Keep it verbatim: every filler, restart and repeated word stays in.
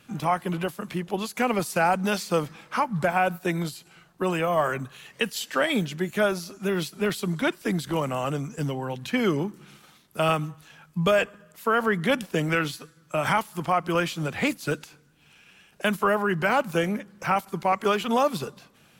and talking to different people, just kind of a sadness of how bad things really are. And it's strange because there's there's some good things going on in, in the world too. Um, but for every good thing, there's uh, half the population that hates it. And for every bad thing, half the population loves it.